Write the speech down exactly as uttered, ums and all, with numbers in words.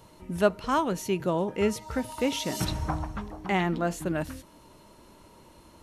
The policy goal is proficient, and less than a th